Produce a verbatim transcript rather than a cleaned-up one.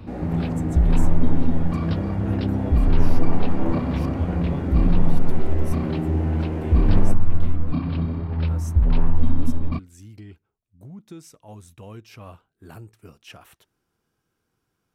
Aus deutscher Landwirtschaft.